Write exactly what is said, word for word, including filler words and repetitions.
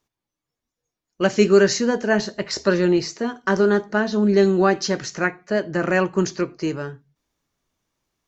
La figuració de traç expressionista ha donat pas a un llenguatge abstracte d'arrel constructiva.